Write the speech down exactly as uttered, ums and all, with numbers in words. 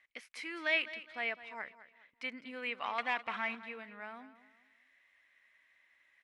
It's too late to play a part. Didn't you leave all that behind you in Rome?